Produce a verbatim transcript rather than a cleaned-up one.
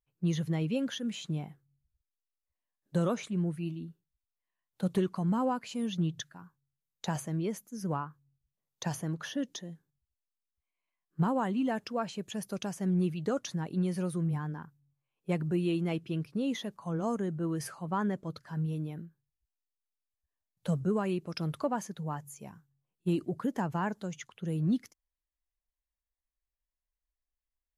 niż w największym śnie. Dorośli mówili: to tylko mała księżniczka, czasem jest zła, czasem krzyczy. Mała Lila czuła się przez to czasem niewidoczna i niezrozumiana, jakby jej najpiękniejsze kolory były schowane pod kamieniem. To była jej początkowa sytuacja, jej ukryta wartość, której nikt